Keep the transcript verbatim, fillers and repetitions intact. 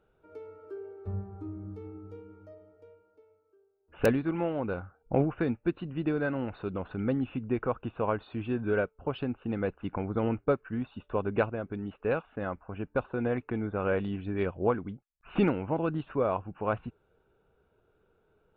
Salut tout le monde! On vous fait une petite vidéo d'annonce dans ce magnifique décor qui sera le sujet de la prochaine cinématique. On vous en montre pas plus, histoire de garder un peu de mystère. C'est un projet personnel que nous a réalisé Roi Louis. Sinon, vendredi soir, vous pourrez assister